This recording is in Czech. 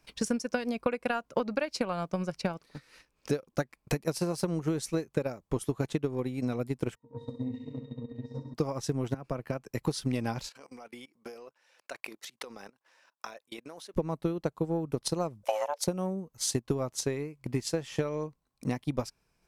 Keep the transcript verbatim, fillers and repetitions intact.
že jsem si to několikrát odbrečila na tom začátku. Ty, tak teď asi zase můžu, jestli teda posluchači dovolí naladit trošku toho asi možná párkrát jako směnář mladý byl taky přítomen. A jednou si pamatuju takovou docela vyhrocenou situaci, kdy se šel nějaký basket